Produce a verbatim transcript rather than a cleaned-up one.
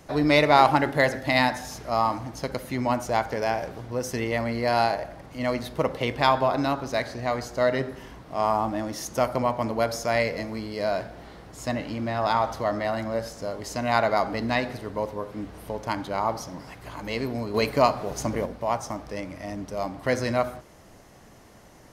We made about one hundred pairs of pants. Um, it took a few months after that publicity, and we, uh, you know, we just put a PayPal button up. Is actually how we started, um, and we stuck them up on the website, and we uh, sent an email out to our mailing list. Uh, we sent it out about midnight because we were both working full-time jobs, and we're like, God, maybe when we wake up, well, somebody will have bought something. And um, crazily enough,